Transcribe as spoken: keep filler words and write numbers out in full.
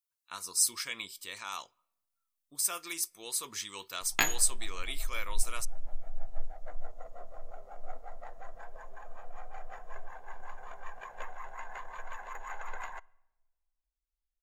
a zo sušených tehál. Usadlý spôsob života spôsobil rýchle rozrast